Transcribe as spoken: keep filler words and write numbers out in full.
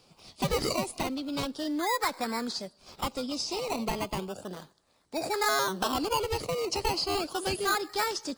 فقط هستم میبینم که این نوبت ما میشه. حتی یه شعرم بلدم بخونم. بخونم؟ بله بله بخونیم، چه قشنگ. خب بگید. سال گشت